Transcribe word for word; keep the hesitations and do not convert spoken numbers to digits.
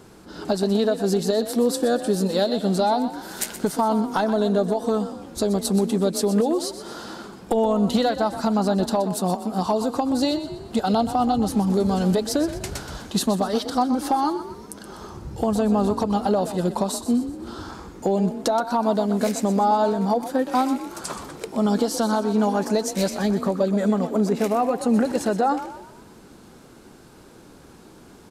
als wenn jeder für sich selbst losfährt. Wir sind ehrlich und sagen, wir fahren einmal in der Woche, sag ich mal, zur Motivation los. Und jeder darf, kann mal seine Tauben zu, nach Hause kommen sehen. Die anderen fahren dann, das machen wir immer im Wechsel. Diesmal war ich dran mit Fahren. Und sag ich mal, so kommen dann alle auf ihre Kosten. Und da kam er dann ganz normal im Hauptfeld an. Und auch gestern habe ich ihn auch als letzten erst eingekauft, weil ich mir immer noch unsicher war. Aber zum Glück ist er da.